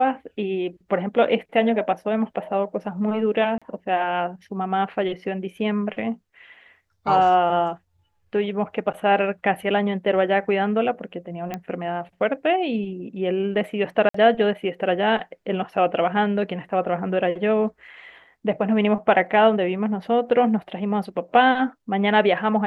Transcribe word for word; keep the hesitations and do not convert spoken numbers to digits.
y, por ejemplo, este año que pasó hemos pasado cosas muy duras, o sea, su mamá falleció en diciembre. Auf. ah, Tuvimos que pasar casi el año entero allá cuidándola porque tenía una enfermedad fuerte y, y él decidió estar allá, yo decidí estar allá, él no estaba trabajando, quien estaba trabajando era yo. Después nos vinimos para acá donde vivimos nosotros, nos trajimos a su papá, mañana viajamos